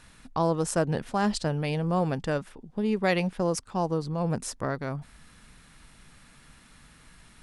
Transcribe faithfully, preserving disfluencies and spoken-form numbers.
All of a sudden it flashed on me in a moment of, what do you writing fellows call those moments, Spargo?